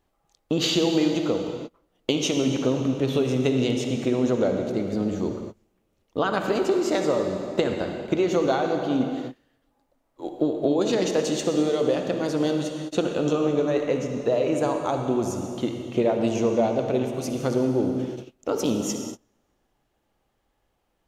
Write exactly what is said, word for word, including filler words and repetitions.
encher o meio de campo. Enche o meio de campo e pessoas inteligentes que criam jogada, que tem visão de jogo. Lá na frente eles se resolvem. Tenta. Cria jogada que... Hoje a estatística do Yuri Alberto é mais ou menos, se eu não me engano, é de dez a doze criadas de jogada para ele conseguir fazer um gol. Então assim,